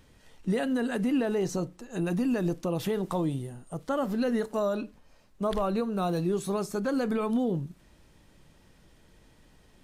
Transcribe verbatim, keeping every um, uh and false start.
لأن الأدلة ليست الأدلة للطرفين قوية. الطرف الذي قال نضع اليمنى على اليسرى استدل بالعموم